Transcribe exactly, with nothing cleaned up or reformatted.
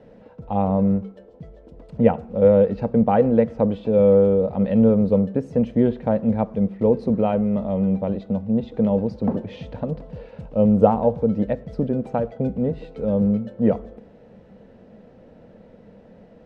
Ähm, ja, äh, ich habe in beiden Legs habe ich äh, am Ende so ein bisschen Schwierigkeiten gehabt, im Flow zu bleiben, ähm, weil ich noch nicht genau wusste, wo ich stand. Ähm, sah auch die App zu dem Zeitpunkt nicht. Ähm, ja.